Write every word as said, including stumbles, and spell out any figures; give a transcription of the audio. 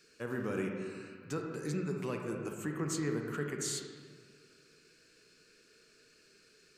everybody, isn't it like the, the frequency of a cricket's